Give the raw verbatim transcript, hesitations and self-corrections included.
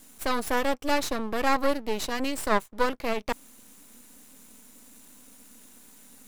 संवसारांतल्या शंबरा वयर देशांनी सॉफ्टबॉल खेळटात.